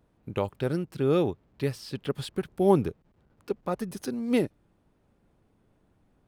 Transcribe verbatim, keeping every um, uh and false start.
ڈاکٹرن ترٛٲو test strips پیٹھ پۄند تہٕ پتہٕ دژٕن مےٚ۔